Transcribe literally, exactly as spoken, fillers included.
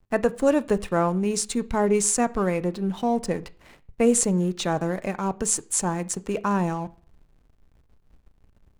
At the foot of the throne, these two parties separated and halted, facing each other at opposite sides of the aisle.